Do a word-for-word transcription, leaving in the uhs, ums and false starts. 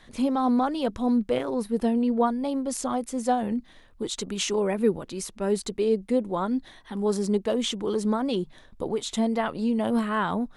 him our money upon bills with only one name besides his own, which to be sure everybody supposed to be a good one, and was as negotiable as money, but which turned out you know how,